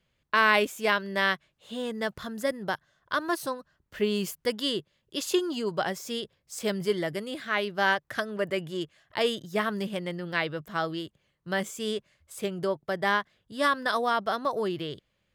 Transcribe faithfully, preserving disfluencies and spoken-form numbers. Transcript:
Ice ꯌꯥꯝꯅ ꯍꯦꯟꯅ ꯐꯝꯖꯟꯕ ꯑꯃꯁꯨꯡ ꯐ꯭ꯔꯤꯖꯇꯒꯤ ꯏꯁꯤꯡ ꯌꯨꯕ ꯑꯁꯤ ꯁꯦꯝꯖꯤꯜꯂꯒꯅꯤ ꯍꯥꯏꯕ ꯈꯪꯕꯗꯒꯤ ꯑꯩ ꯌꯥꯝꯅ ꯍꯦꯟꯅ ꯅꯨꯡꯉꯥꯏꯕ ꯐꯥꯎꯏ, ꯃꯁꯤ ꯁꯦꯡꯗꯣꯛꯄꯗ ꯌꯥꯝꯅ ꯑꯋꯥꯕ ꯑꯃ ꯑꯣꯏꯔꯦ꯫